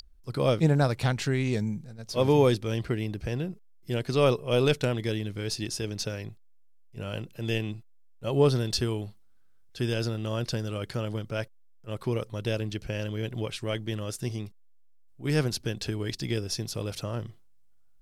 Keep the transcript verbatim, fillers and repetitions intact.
Look, I've, in another country and, and that's. I've always been pretty independent, you know, because I I left home to go to university at seventeen, you know, and, and then it wasn't until two thousand nineteen that I kind of went back and I caught up with my dad in Japan and we went and watched rugby and I was thinking, we haven't spent two weeks together since I left home.